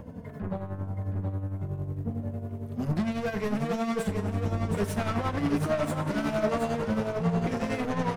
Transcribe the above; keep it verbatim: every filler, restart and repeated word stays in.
Un día que Dios, que Dios estaba discostado, que dijo,